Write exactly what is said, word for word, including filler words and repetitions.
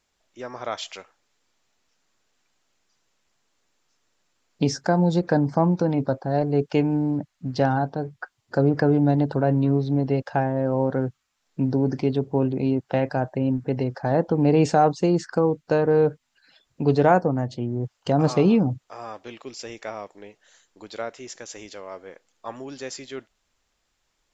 या महाराष्ट्र? इसका मुझे कंफर्म तो नहीं पता है, लेकिन जहाँ तक कभी कभी मैंने थोड़ा न्यूज़ में देखा है और दूध के जो पोल ये पैक आते हैं इन पे देखा है, तो मेरे हिसाब से इसका उत्तर गुजरात होना चाहिए। क्या मैं सही हाँ हूँ? हाँ, बिल्कुल सही कहा आपने। गुजरात ही इसका सही जवाब है। अमूल जैसी जो